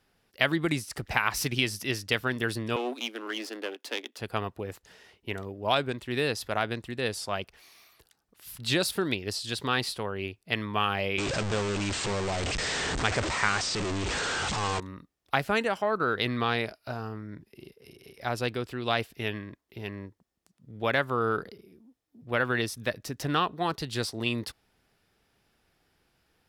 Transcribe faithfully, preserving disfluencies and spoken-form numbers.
everybody's capacity is is different. There's no even reason to to to come up with, you know, well, I've been through this, but I've been through this. Like, f- just for me, this is just my story and my ability for like my capacity. Um, I find it harder in my um as I go through life in in whatever whatever it is that to, to not want to just lean